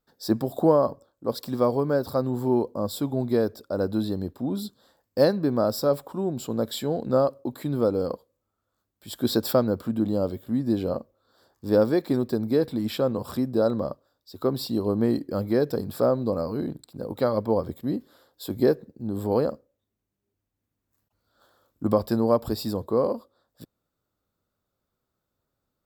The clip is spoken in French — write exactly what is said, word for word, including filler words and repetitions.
C'est pourquoi, lorsqu'il va remettre à nouveau un second guet à la deuxième épouse, En bemaasav klum, son action n'a aucune valeur, puisque cette femme n'a plus de lien avec lui déjà. Ve'avek enoten get leisha nochid de alma. C'est comme s'il remet un guet à une femme dans la rue qui n'a aucun rapport avec lui. Ce guet ne vaut rien. Le Barthénora précise encore.